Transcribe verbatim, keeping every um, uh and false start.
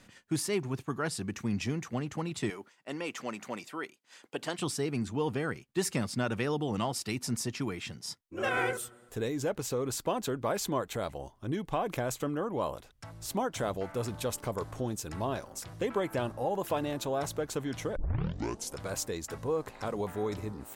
who saved with Progressive between June twenty twenty-two and May twenty twenty-three. Potential savings will vary. Discounts not available in all states and situations. Nerds! Today's episode is sponsored by Smart Travel, a new podcast from NerdWallet. Smart Travel doesn't just cover points and miles. They break down all the financial aspects of your trip. The best days to book, how to avoid hidden